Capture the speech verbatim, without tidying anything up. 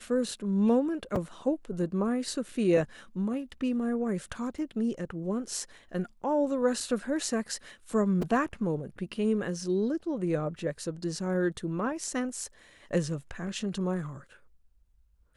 first moment of hope that my Sophia might be my wife taught it me at once, and all the rest of her sex from that moment became as little the objects of desire to my sense as of passion to my heart.